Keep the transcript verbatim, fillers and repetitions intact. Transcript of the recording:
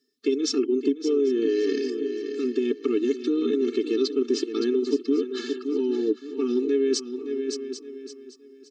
¿Tienes algún tipo de, de proyecto en el que quieras participar en un futuro? ¿O para dónde ves?